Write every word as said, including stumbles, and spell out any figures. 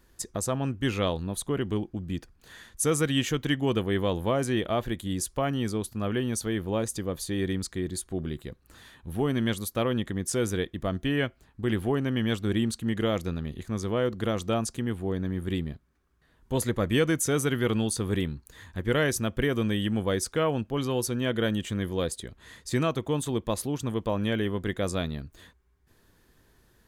а сам он бежал, но вскоре был убит. Цезарь еще три года воевал в Азии, Африке и Испании за установление своей власти во всей Римской республике. Войны между сторонниками Цезаря и Помпея были войнами между римскими гражданами, их называют гражданскими войнами в Риме. После победы Цезарь вернулся в Рим. Опираясь на преданные ему войска, он пользовался неограниченной властью. Сенат и консулы послушно выполняли его приказания.